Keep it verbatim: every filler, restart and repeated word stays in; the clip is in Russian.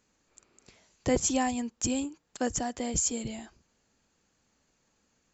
татьянин день двадцатая серия